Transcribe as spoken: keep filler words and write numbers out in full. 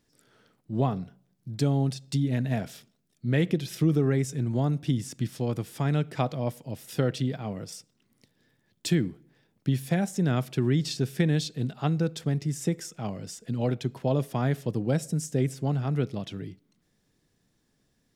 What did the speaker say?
one. Don't D N F. Make it through the race in one piece before the final cutoff of thirty hours. two. Be fast enough to reach the finish in under twenty-six hours in order to qualify for the Western States one hundred lottery.